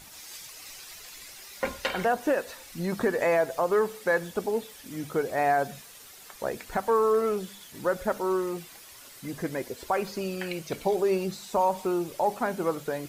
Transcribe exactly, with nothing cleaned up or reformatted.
And that's it. You could add other vegetables. You could add like peppers, red peppers. You could make it spicy, chipotle sauces, all kinds of other things.